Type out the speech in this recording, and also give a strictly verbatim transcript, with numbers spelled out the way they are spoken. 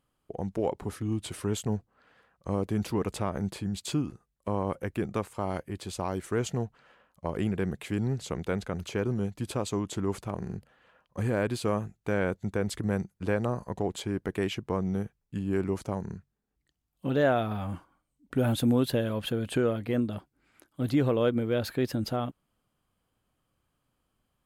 ombord på flyet til Fresno, og det er en tur, der tager en times tid, og agenter fra H S R i Fresno, og en af dem er kvinden, som danskerne har chattet med, de tager sig ud til lufthavnen. Og her er det så, da den danske mand lander og går til bagagebåndene i uh, lufthavnen. Og der bliver han så modtaget af observatører og agenter, og de holder øje med hver skridt, han tager.